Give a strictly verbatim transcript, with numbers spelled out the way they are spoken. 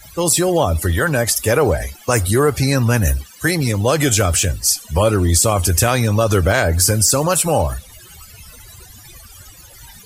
Those you'll want for your next getaway, like European linen, premium luggage options, buttery soft Italian leather bags, and so much more.